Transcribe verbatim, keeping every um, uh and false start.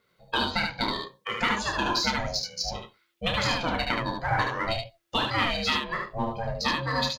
Infatti, a causa della seva distància, només el fabricant d'un programa pot realitzar-ne o actualitzar-ne les